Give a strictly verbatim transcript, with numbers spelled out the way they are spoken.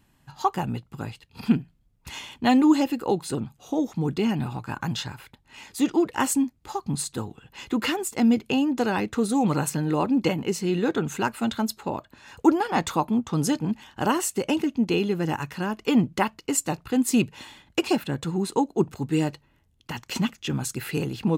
Hocker mitbräucht. Hm. Na, nu hef ich auch so'n hochmoderne Hocker anschafft. Süd ut assen Pockenstol. Du kannst er mit ein drei Tosom rasseln lorden, denn is he lütt und flack von Transport. Und nanner trocken, ton sitten, rast de enkelten Dele wieder akkurat in. Dat is dat Prinzip. Ich hef dat to Hus auch ut probiert. Dat knackt schon was gefährlich, mo